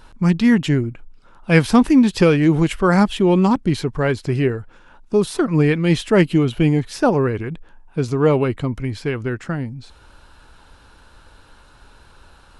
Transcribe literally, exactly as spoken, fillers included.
My dear Jude, I have something to tell you which perhaps you will not be surprised to hear, though certainly it may strike you as being accelerated, as the railway companies say of their trains.